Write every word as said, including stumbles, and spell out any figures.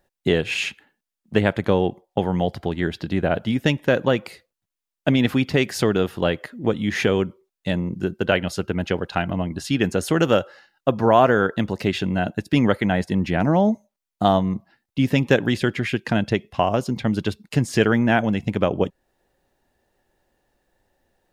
ish, they have to go over multiple years to do that. Do you think that, like, I mean, if we take sort of like what you showed in the, the diagnosis of dementia over time among decedents as sort of a, a broader implication that it's being recognized in general, um, do you think that researchers should kind of take pause in terms of just considering that when they think about what